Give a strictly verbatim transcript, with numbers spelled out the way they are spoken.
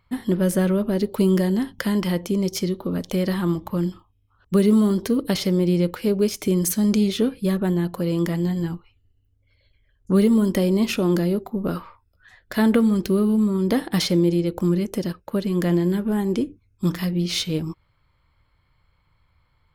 nibazaarwa barikwingana kandi hatiine kirikubateera aha mukono. Buri muntu ashemereire kuheebwa ekitiinisa ondiijo yaaba naakorengana nawe. Buri muntu aine enshonga y'okubaho kandi omuntu we w'omunda ashemereire kumureetera kukorengana n'abandi nka biishemwe.